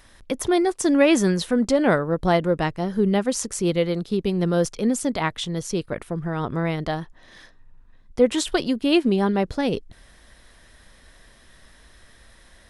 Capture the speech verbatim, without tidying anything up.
"It's my nuts and raisins from dinner," replied Rebecca, who never succeeded in keeping the most innocent action a secret from her Aunt Miranda. "They're just what you gave me on my plate."